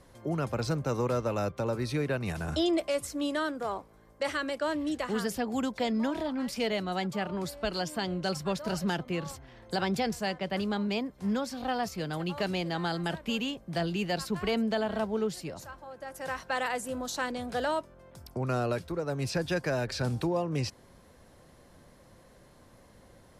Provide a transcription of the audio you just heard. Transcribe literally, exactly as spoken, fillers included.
una presentadora de la televisió iraniana. Us asseguro que no renunciarem a venjar-nos per la sang dels vostres màrtirs. La venjança que tenim en ment no es relaciona únicament amb el martiri del líder suprem de la revolució. Una lectura de missatge que accentua el misteri